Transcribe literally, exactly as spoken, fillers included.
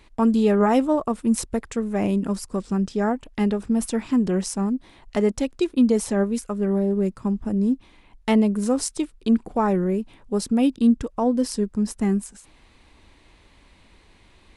On the arrival of Inspector Vane of Scotland Yard and of Mister Henderson, a detective in the service of the railway company, an exhaustive inquiry was made into all the circumstances.